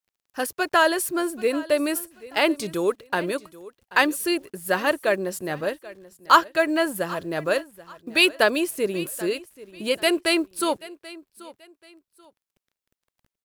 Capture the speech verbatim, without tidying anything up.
ہسپتالس منٛز دِنۍ تٔمِس اینٹیڈوٹ امیُک امہِ سۭتۍ زہر کڑنس نٮ۪بر اکھ کڑنس زہر نٮ۪بر بیٚیہِ تمی سِرینج سۭتۍ ییٚتٮ۪ن تٔمۍ ژوٚپ۔